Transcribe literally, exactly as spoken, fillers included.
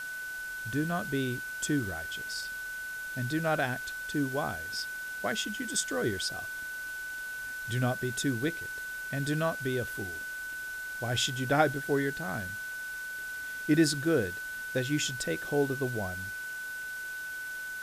Do not be too righteous, and do not act too wise. Why should you destroy yourself? Do not be too wicked, and do not be a fool. Why should you die before your time? It is good that you should take hold of the one